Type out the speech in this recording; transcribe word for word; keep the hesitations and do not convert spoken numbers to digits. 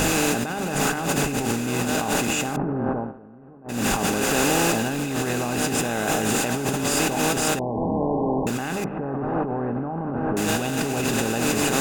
About eleven thousand people were near after shouting and dogs in public, and only realized his error as everybody stopped to stare. The man who shared his story anonymously went away to the lecture